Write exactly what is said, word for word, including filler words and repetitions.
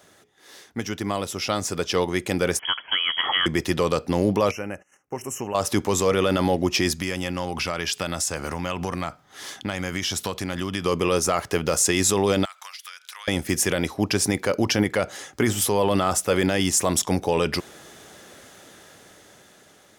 Međutim, male su šanse da će ovog vikenda restrikcije biti dodatno ublažene, pošto su vlasti upozorile na moguće izbijanje novog žarišta na severu Melbourna. Naime, više stotina ljudi dobilo je zahtev da se izoluje nakon što je troje inficiranih učesnika, učenika prisustvovalo nastavi na Islamskom koledžu.